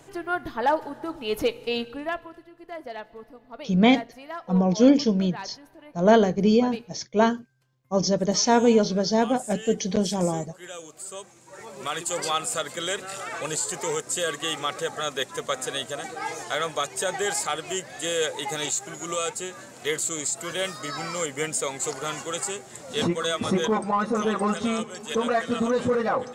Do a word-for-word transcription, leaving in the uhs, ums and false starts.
Quimet, amb els ulls humits de l'alegria, esclar, els abraçava i els besava a tots dos alhora. Manikchak one সার্কেলের অনুষ্ঠিত হচ্ছে আর কি এই মাঠে আপনারা দেখতে পাচ্ছেন এখানে একদম বাচ্চাদের সার্বিক যে এখানে স্কুলগুলো আছে দেড়শো স্টুডেন্ট বিভিন্ন ইভেন্টসে অংশগ্রহণ করেছে এরপরে আমাদের তোমরা একটু দূরে সরে যাও